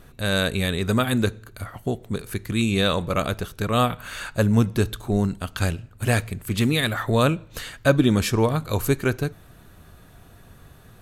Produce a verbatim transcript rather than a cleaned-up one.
يعني إذا ما عندك حقوق فكرية أو براءة اختراع المدة تكون أقل. ولكن في جميع الأحوال أبني مشروعك أو فكرتك